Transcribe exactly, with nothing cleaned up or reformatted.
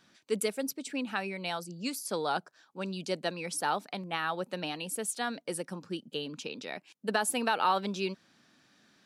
The difference between how your nails used to look when you did them yourself and now with the Mani system is a complete game changer. The best thing about Olive and June